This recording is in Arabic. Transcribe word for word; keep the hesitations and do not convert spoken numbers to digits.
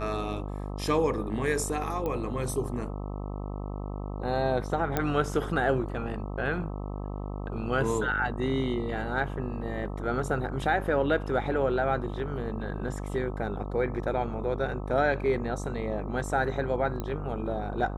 آه، شاور ميه ساقعه ولا ميه سخنه؟ آه بصراحة بحب المياه السخنة قوي كمان، فاهم؟ المياه اه. الساقعة دي يعني عارف ان بتبقى مثلا، مش عارف هي والله بتبقى حلوة ولا لا. بعد الجيم إن ناس كتير كان اقاويل بيتابعوا الموضوع ده. انت رأيك ايه؟ ان اصلا هي المياه الساقعة دي حلوة بعد الجيم ولا لا؟